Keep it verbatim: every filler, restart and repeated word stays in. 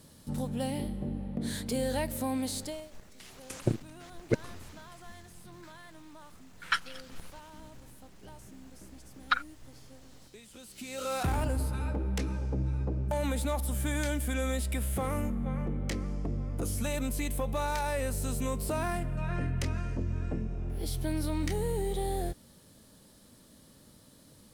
Problem direkt vor mir steht. Ich riskiere alles, um mich noch zu fühlen, fühle mich gefangen. Das Leben zieht vorbei, es ist nur Zeit. Ich bin so müde.